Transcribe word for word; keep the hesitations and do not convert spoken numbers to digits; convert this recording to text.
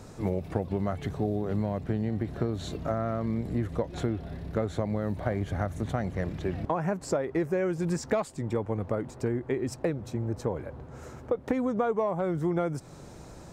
More problematical in my opinion, because um, you've got to go somewhere and pay to have the tank emptied. I have to say, if there is a disgusting job on a boat to do, it is emptying the toilet. But people with mobile homes will know the